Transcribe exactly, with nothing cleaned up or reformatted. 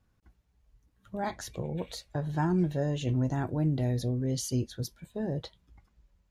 For export, a van version without windows or rear seats was preferred.